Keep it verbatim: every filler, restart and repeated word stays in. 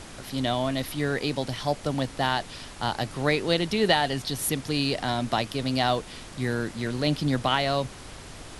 you know, and if you're able to help them with that, uh, a great way to do that is just simply um, by giving out your, your link in your bio.